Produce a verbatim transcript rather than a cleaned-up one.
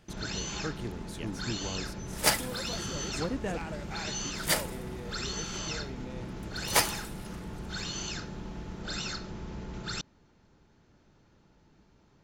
Hercules, yes. who, who was. What did that?